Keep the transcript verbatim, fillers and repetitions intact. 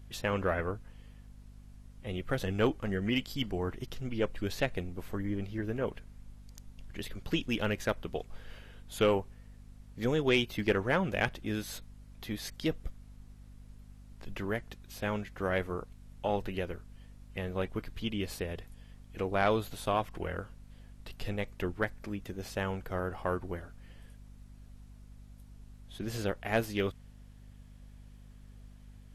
sound driver and you press a note on your MIDI keyboard, it can be up to a second before you even hear the note, which is completely unacceptable. So the only way to get around that is to skip the direct sound driver altogether. And like Wikipedia said, it allows the software to connect directly to the sound card hardware. So this is our ASIO